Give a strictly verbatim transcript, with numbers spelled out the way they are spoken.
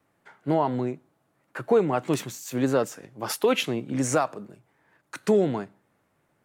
Ну а мы? К какой мы относимся цивилизации? Восточной или западной? Кто мы?